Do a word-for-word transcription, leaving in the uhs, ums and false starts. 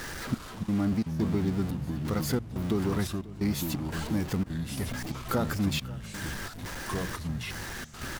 Амбиции были до процентов долю России довести на этом рынке. Как начать? Как начать?